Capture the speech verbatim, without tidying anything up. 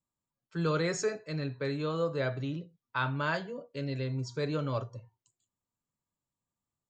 Florecen en el período de abril a mayo en el hemisferio norte.